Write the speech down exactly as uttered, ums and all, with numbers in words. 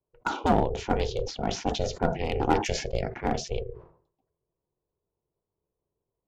cold from a heat source such as propane, electricity, or kerosene.